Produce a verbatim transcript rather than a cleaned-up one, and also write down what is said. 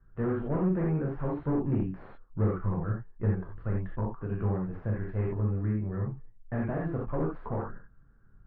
"There is one thing this houseboat needs," wrote Homer in the complaint book that adorned the center table in the reading room, "and that is a poet's corner."